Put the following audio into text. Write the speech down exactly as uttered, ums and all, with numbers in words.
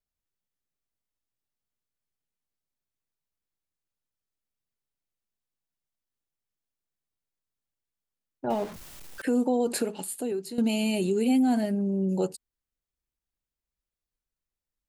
야, 그거 들어봤어? 요즘에 유행하는 것